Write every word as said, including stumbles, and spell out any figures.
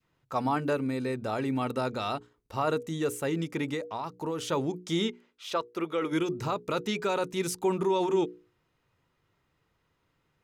Commander ಮೇಲೆ ದಾಳಿ ಮಾಡ್ದಾಗ ಭಾರತೀಯ ಸೈನಿಕ್ರಿಗೆ ಆಕ್ರೋಶ ಉಕ್ಕಿ ಶತ್ರುಗಳ್ ವಿರುದ್ಧ ಪ್ರತೀಕಾರ ತೀರ್ಸ್ಕೊಂಡ್ರು ಅವ್ರು.